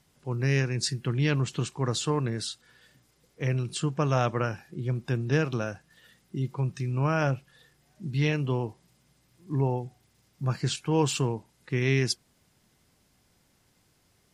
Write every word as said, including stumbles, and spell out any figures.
poner en sintonía nuestros corazones en su palabra y entenderla y continuar viendo lo majestuoso que es